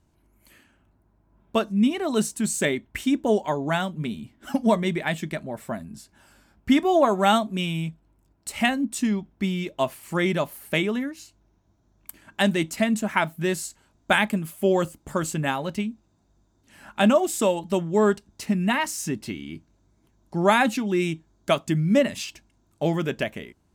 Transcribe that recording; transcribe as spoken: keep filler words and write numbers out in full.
But needless to say, people around me, or maybe I should get more friends, people around me tend to be afraid of failures, and they tend to have this back and forth personality. And also the word tenacity gradually got diminished over the decade.